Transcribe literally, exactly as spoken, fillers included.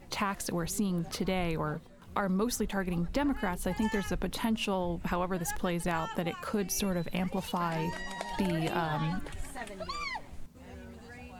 attacks that we're seeing today or are mostly targeting Democrats, I think there's a potential, however this plays out, that it could sort of amplify the um,